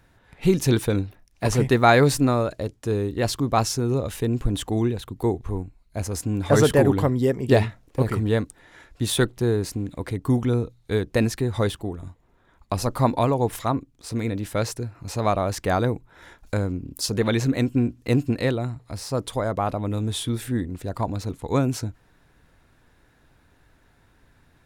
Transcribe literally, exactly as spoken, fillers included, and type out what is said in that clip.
Helt tilfælde. Altså, okay. Det var jo sådan noget, at øh, jeg skulle bare sidde og finde på en skole, jeg skulle gå på. Altså sådan en højskole. Altså, da du kom hjem igen? Ja, da okay. jeg kom hjem. Vi søgte sådan, okay, googlede øh, danske højskoler. Og så kom Ollerup frem som en af de første, og så var der også Gerlev. Øhm, så det var ligesom enten, enten eller, og så tror jeg bare, der var noget med Sydfyn, for jeg kommer selv fra Odense.